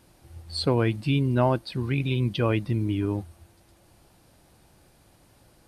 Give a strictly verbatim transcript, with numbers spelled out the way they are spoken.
So I did not really enjoy the meal.